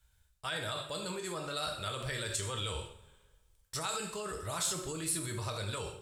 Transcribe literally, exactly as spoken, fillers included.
ఆయన పంతొమ్మిది వందల నలభైల చివర్లో ట్రావెన్కోర్ రాష్ట్ర పోలీసు విభాగంలో